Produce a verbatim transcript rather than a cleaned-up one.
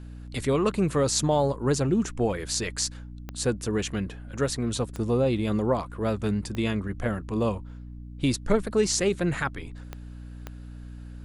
"If you're looking for a small, resolute boy of six," said Sir Richmond, addressing himself to the lady on the rock rather than to the angry parent below, "he's perfectly safe and happy.